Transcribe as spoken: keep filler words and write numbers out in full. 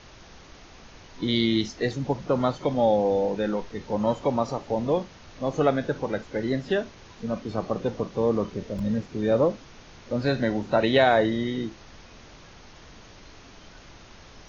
y es un poquito más como de lo que conozco más a fondo, no solamente por la experiencia, sino pues aparte por todo lo que también he estudiado. Entonces me gustaría ahí